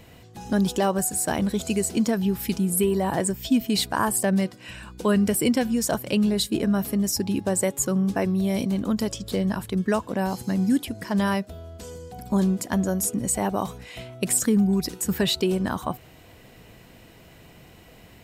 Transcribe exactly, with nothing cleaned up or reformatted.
Und ich glaube, es ist so ein richtiges Interview für die Seele, also viel, viel Spaß damit. Und das Interview ist auf Englisch, wie immer findest du die Übersetzung bei mir in den Untertiteln auf dem Blog oder auf meinem YouTube-Kanal. Und ansonsten ist er aber auch extrem gut zu verstehen, auch auf